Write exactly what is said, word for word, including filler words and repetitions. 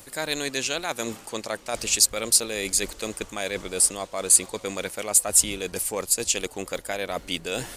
pe care noi deja le avem contractate și sperăm să le executăm cât mai repede, să nu apară sincope. Mă refer la stațiile de forță, cele cu încărcare rapidă.